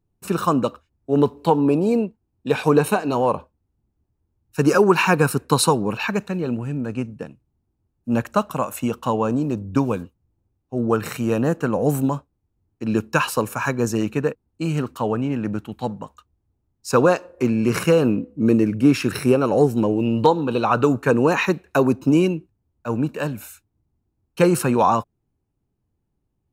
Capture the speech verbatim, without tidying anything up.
في الخندق ومطمنين لحلفائنا ورا. فدي أول حاجة في التصور. الحاجة التانية المهمة جدا إنك تقرأ في قوانين الدول، هو الخيانات العظمى اللي بتحصل في حاجة زي كده إيه القوانين اللي بتطبق، سواء اللي خان من الجيش الخيانة العظمى وانضم للعدو كان واحد أو اتنين أو مئة ألف، كيف يعاقب.